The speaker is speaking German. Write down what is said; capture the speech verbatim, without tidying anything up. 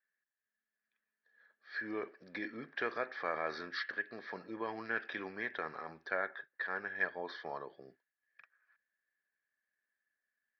Für geübte Radfahrer sind Strecken von über hundert Kilometern am Tag keine Herausforderung.